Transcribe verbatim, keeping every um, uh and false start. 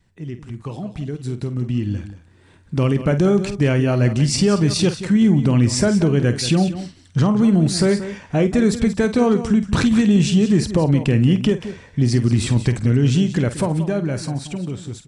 et les plus grands pilotes automobiles. Dans les paddocks, derrière la glissière des circuits ou dans les salles de rédaction, Jean-Louis Moncey a été le spectateur le plus privilégié des sports mécaniques, les évolutions technologiques, la formidable ascension de ce sport.